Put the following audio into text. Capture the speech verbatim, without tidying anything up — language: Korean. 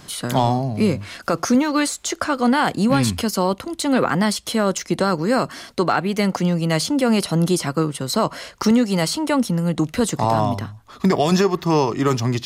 있어요. 어. 예, 그러니까 근육을 수축하거나 이완시켜서 음. 통증을 완화시켜 주기도 하고요. 또 마비된 근육이나 신경에 전기 자극을 줘서 근육이나 신경 기능을 높여주기도 아. 합니다. 근데 언제부터 이런 전기